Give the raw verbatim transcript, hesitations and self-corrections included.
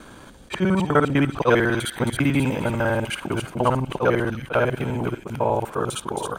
Two rugby players competing in a match with one player diving with the ball for a score.